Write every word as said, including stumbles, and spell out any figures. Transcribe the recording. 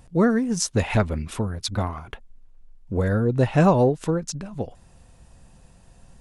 Where is the heaven for its God? Where the hell for its devil?